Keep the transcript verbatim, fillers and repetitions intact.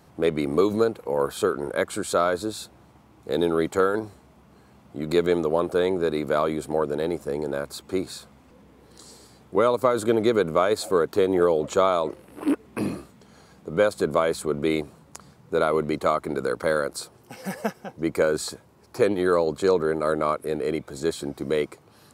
maybe movement or certain exercises, and in return, you give him the one thing that he values more than anything, and that's peace. Well, if I was going to give advice for a ten-year-old child, the best advice would be that I would be talking to their parents, because ten-year-old children are not in any position to make